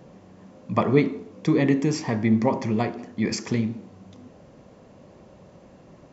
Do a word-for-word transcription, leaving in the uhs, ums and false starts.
But wait, two editors have been brought to light, you exclaim.